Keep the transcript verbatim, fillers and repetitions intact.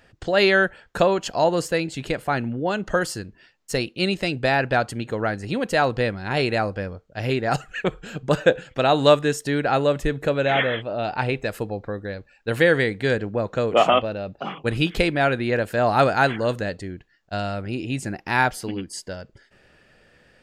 player, coach, all those things. You can't find one person say anything bad about DeMeco Ryans. He went to Alabama. I hate Alabama. I hate Alabama. but but I love this dude. I loved him coming out of uh, – I hate that football program. They're very, very good and well coached. Uh-huh. But um, when he came out of the N F L, I, I love that dude. Um, he, he's an absolute stud.